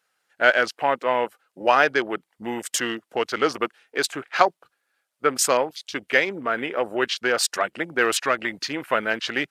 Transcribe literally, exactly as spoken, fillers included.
uh, as part of why they would move to Port Elizabeth, is to help themselves to gain money, of which they are struggling. They're a struggling team financially.